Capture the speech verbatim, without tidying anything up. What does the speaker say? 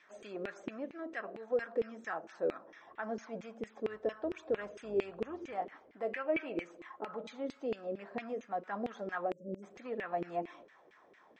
во Всемирную торговую организацию. Оно свидетельствует о том, что Россия и Грузия договорились об учреждении механизма таможенного администрирования